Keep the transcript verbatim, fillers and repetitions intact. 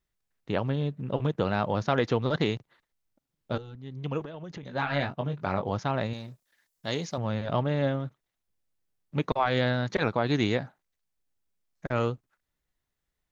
Thì ông mới ông mới tưởng là ủa sao lại trùng nữa thì ừ, nhưng, nhưng mà lúc đấy ông mới chưa nhận ra ấy à, ông mới bảo là ủa sao lại đấy, xong rồi ông mới mới coi ờ, chắc là coi cái gì á. Ừ.